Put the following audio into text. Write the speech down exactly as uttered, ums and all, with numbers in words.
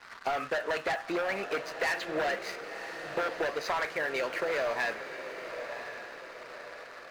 Um, but like that feeling, it's that's what both well the Sonic here and the Ultreo have